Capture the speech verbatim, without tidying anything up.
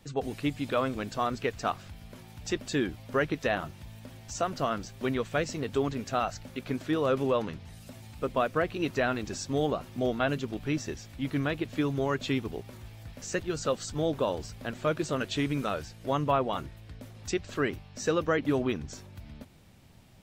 is what will keep you going when times get tough. Tip two. Break it down. Sometimes, when you're facing a daunting task, it can feel overwhelming. But by breaking it down into smaller, more manageable pieces, you can make it feel more achievable. Set yourself small goals, and focus on achieving those, one by one. Tip three. Celebrate your wins.